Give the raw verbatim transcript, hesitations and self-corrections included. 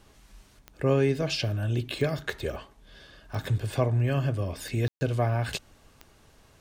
Roedd Osian yn licio actio ac yn perfformio hefo theatr fach.